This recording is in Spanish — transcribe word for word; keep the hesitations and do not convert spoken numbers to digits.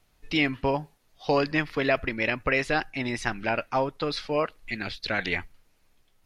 tiempo, Holden fue la primera empresa en ensamblar autos Ford en Australia.